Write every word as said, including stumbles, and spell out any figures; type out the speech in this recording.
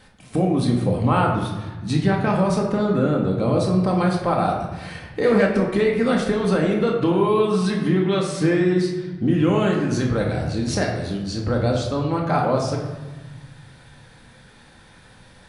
fomos informados de que a carroça está andando, a carroça não está mais parada. Eu retruquei que nós temos ainda doze vírgula seis milhões de desempregados. Ele disse, é, os desempregados estão numa carroça